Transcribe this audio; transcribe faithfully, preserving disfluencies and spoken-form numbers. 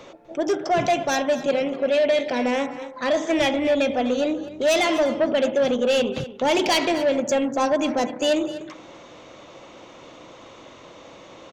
புதுக்கோட்டை பார்வைத்திறன் குறையுடற்கான அரசு நடுநிலைப் பள்ளியில் ஏழாம் வகுப்பு படித்து வருகிறேன். வழிகாட்டும் வெளிச்சம் பகுதி பத்தில்